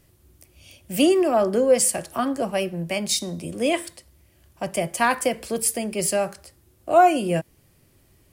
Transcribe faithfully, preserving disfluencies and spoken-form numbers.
Wie nur Louis hat angehoben Menschen die Licht, hat der Tate plötzlich gesagt, oi,